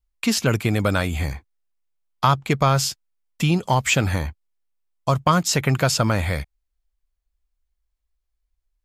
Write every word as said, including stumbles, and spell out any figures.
किस लड़के ने बनाई हैं? आपके पास तीन ऑप्शन हैं और पांच सेकंड का समय है।